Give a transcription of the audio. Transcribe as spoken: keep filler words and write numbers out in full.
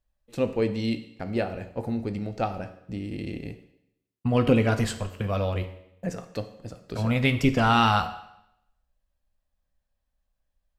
sono poi di cambiare o comunque di mutare, di... molto legati soprattutto ai valori. Esatto, esatto. Sì. Un'identità